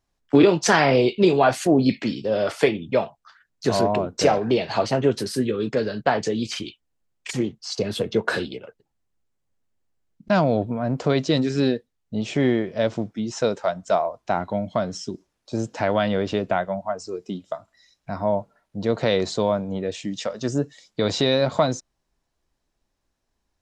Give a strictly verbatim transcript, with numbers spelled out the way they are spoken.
不用再另外付一笔的费用，就是给教练，哦、好像就只是有一个人带着一起去潜水就可以了。那我蛮推荐，就是你去 F B 社团找打工换宿，就是台湾有一些打工换宿的地方，然后你就可以说你的需求，就是有些换宿